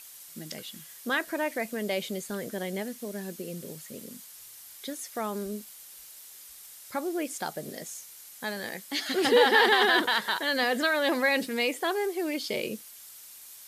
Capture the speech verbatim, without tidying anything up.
recommendation? My product recommendation is something that I never thought I would be endorsing, just from probably stubbornness. I don't know. I don't know. It's not really on brand for me. Stubborn? Who is she?